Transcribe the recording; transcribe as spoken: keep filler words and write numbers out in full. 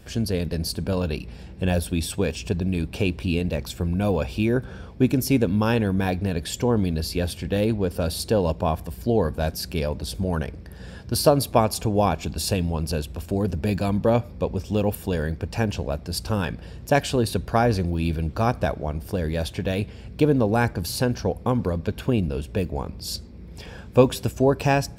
and instability. And as we switch to the new K P index from NOAA here, we can see that minor magnetic storminess yesterday, with us still up off the floor of that scale this morning. The sunspots to watch are the same ones as before, the big umbra, but with little flaring potential at this time. It's actually surprising we even got that one flare yesterday, given the lack of central umbra between those big ones. Folks, the forecast